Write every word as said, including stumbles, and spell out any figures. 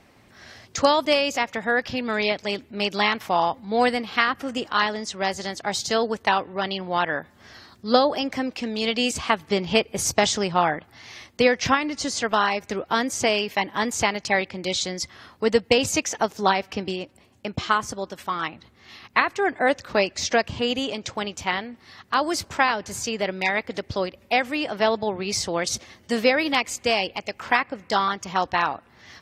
Twelve days after Hurricane Maria made landfall, more than half of the island's residents are still without running water. Low-income communities have been hit especially hard. They are trying to survive through unsafe and unsanitary conditions where the basics of life can be impossible to find. After an earthquake struck Haiti in twenty ten, I was proud to see that America deployed every available resource the very next day at the crack of dawn to help out.